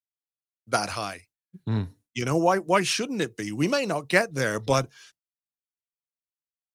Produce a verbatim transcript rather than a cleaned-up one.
that high. Mm. You know, why why shouldn't it be? We may not get there, but